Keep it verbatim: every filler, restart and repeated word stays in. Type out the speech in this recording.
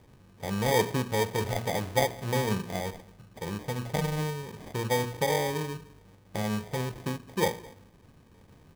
and many people who have the exact name as Jason Kennedy, Sue Bay Terry, and Casey Kidd.